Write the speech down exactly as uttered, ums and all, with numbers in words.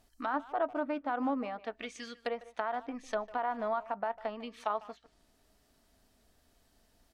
Mas para aproveitar o momento é preciso prestar atenção para não acabar caindo em falsas